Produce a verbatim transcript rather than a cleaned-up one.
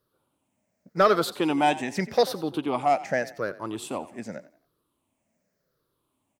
None of us can imagine. It's impossible to do a heart transplant on yourself, isn't it?